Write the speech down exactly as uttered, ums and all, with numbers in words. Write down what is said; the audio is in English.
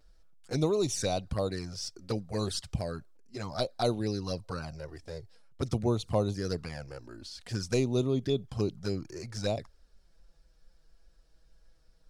And the really sad part is, the worst part, you know, I, I really love Brad and everything, but the worst part is the other band members, because they literally did put the exact